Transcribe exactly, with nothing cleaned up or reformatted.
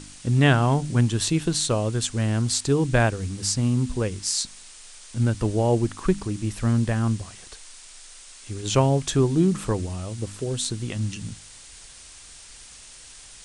And now, when Josephus saw this ram still battering the same place, and that the wall would quickly be thrown down by it, he resolved to elude for a while the force of the engine.